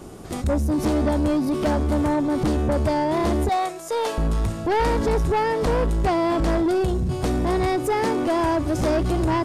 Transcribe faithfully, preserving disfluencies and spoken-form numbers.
Listen to the music of the moment, people dance and sing. We're just one big family, and it's a God-forsaken